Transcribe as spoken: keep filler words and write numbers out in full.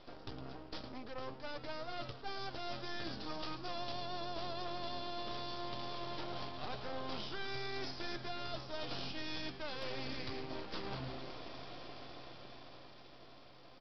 Gronka galastana дежурно, окружи себя защитой.